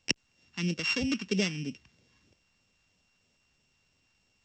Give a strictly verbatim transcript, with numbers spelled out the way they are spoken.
Они пошел бы ты куда-нибудь.